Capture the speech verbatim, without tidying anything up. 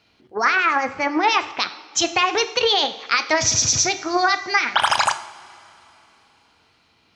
Вау, смс-ка! Читай быстрей, а то шикотно!